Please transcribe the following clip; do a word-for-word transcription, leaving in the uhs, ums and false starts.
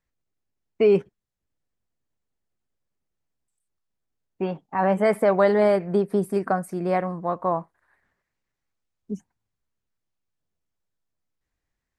Sí, sí, a veces se vuelve difícil conciliar un poco.